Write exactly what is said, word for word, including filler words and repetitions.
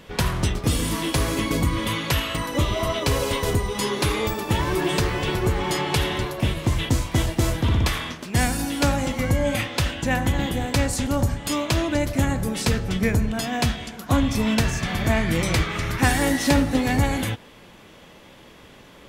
난 너에게 다가갈수록 고백하고 싶은 그 말 언제나 사랑해 한참 동안